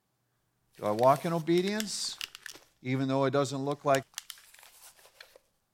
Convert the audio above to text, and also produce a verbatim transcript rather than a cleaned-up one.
Do I walk in obedience, even though it doesn't look like